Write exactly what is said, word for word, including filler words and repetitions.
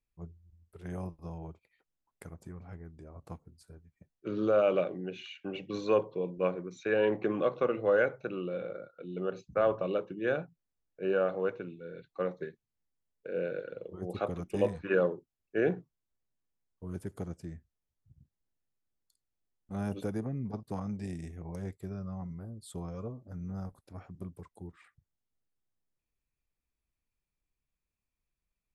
والرياضة والكاراتيه والحاجات دي أعتقد زي دي يعني. لا لا، مش مش بالظبط والله، بس هي يمكن من أكتر الهوايات اللي اللي مارستها وتعلقت بيها هي هواية ال- الكاراتيه. آه، هواية وخدت بطولات الكاراتيه. فيها و... إيه؟ هواية الكاراتيه. أنا بز- تقريبا برضو عندي هواية كده نوعا ما صغيرة، إن أنا كنت بحب الباركور.